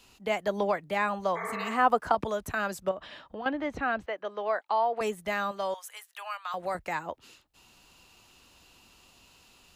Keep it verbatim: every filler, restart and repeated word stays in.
that the Lord downloads. And I have a couple of times, but one of the times that the Lord always downloads is during my workout.